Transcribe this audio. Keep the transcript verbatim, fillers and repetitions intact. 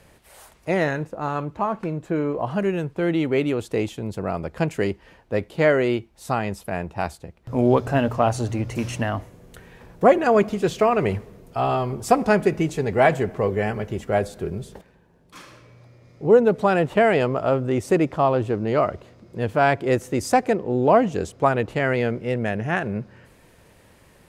And I'm talking to one hundred thirty radio stations around the country that carry Science Fantastic. What kind of classes do you teach now? Right now I teach astronomy. Um, sometimes I teach in the graduate program. I teach grad students. We're in the planetarium of the City College of New York. In fact, it's the second largest planetarium in Manhattan.